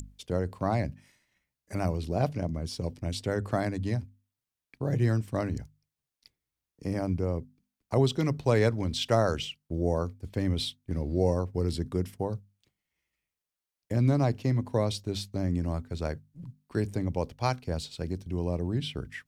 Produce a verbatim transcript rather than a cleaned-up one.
started crying. And I was laughing at myself, and I started crying again, right here in front of you. And uh, I was going to play Edwin Starr's War, the famous, you know, War, What Is It Good For? And then I came across this thing, you know, because I, great thing about the podcast is I get to do a lot of research.